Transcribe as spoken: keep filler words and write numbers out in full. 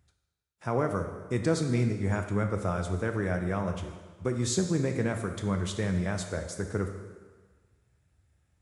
However, it doesn't mean that you have to empathize with every ideology, but you simply make an effort to understand the aspects that could have